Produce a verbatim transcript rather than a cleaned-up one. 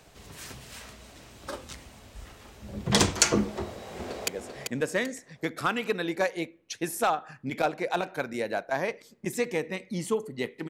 In the sense कि खाने की नली का एक हिस्सा निकाल के अलग कर दिया जाता है, इसे कहते हैं ईसोफेजेक्टमी।